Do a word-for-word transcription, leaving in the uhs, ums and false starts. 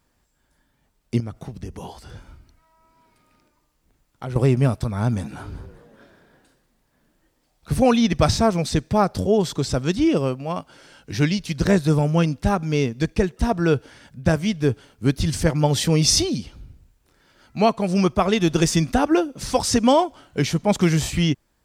Et ma coupe déborde. Ah, j'aurais aimé entendre un amen. Quelquefois, on lit des passages, on ne sait pas trop ce que ça veut dire. Moi, je lis, tu dresses devant moi une table, mais de quelle table David veut-il faire mention ici ? Moi, quand vous me parlez de dresser une table, forcément, je pense que je suis